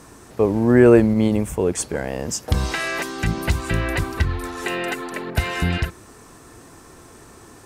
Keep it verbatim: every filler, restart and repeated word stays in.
but really meaningful experience.